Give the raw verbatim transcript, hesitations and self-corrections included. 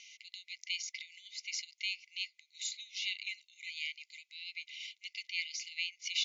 Podoben tej skrivnosti so v teh dneh bogoslužja in urejeni grobovi, na katere Slovenci